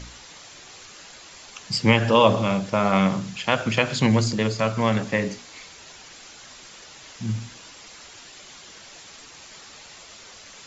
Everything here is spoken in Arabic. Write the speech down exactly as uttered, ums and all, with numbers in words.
سمعت اه بتاع، مش عارف مش عارف اسم الممثل ايه، بس عارف ان هو انا فادي.